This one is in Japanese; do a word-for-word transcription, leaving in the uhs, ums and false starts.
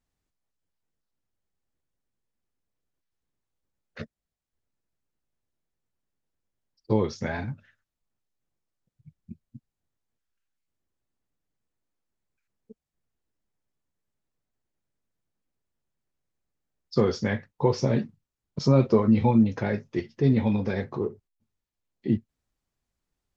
そうですね。そうですね。交際、その後日本に帰ってきて、日本の大学行っ